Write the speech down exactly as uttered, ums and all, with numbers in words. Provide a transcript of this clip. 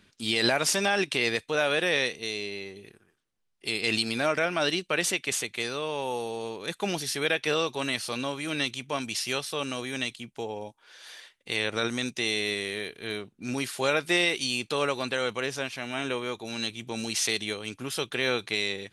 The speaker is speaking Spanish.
Y el Arsenal, que después de haber eh, eh, eh, eliminado al Real Madrid, parece que se quedó, es como si se hubiera quedado con eso. No vi un equipo ambicioso, no vi un equipo eh, realmente eh, muy fuerte y todo lo contrario, el Paris Saint-Germain lo veo como un equipo muy serio. Incluso creo que